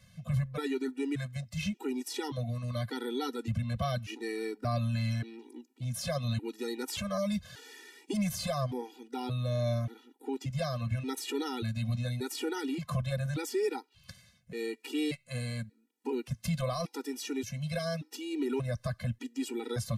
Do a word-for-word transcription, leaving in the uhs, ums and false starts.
cinque febbraio del duemilaventicinque iniziamo con una carrellata di prime pagine dalle, iniziando dai quotidiani nazionali. Iniziamo dal quotidiano più nazionale dei quotidiani nazionali, il Corriere della Sera, eh, che, eh, che titola Alta tensione sui migranti, Meloni attacca il P D sull'arresto